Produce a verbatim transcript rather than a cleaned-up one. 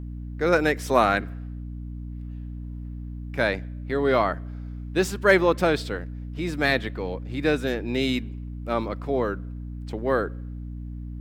Go to that next slide. Okay, here we are. This is Brave Little Toaster. He's magical. He doesn't need um, a cord to work.